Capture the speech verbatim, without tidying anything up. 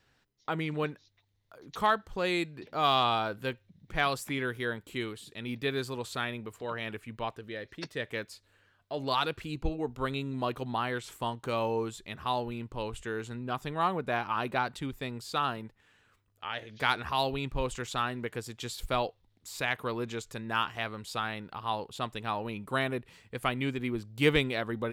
I mean, when Carp played uh, the Palace Theater here in Cuse, and he did his little signing beforehand if you bought the V I P tickets, a lot of people were bringing Michael Myers Funkos and Halloween posters, and nothing wrong with that. I got two things signed. I had gotten a Halloween poster signed because it just felt sacrilegious to not have him sign a ho- something Halloween. Granted, if I knew that he was giving everybody